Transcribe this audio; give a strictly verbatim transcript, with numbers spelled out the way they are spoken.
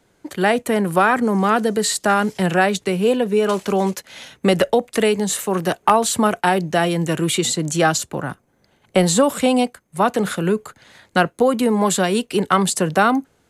leidt een waar nomadenbestaan en reist de hele wereld rond met de optredens voor de alsmaar uitdijende Russische diaspora. En zo ging ik, wat een geluk, naar Podium Mozaïek in Amsterdam